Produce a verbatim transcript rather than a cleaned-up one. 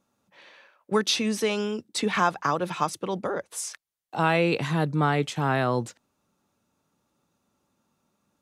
were choosing to have out-of-hospital births. I had my child